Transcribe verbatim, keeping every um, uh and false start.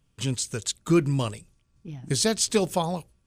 that's good money. Yeah. Does that still follow?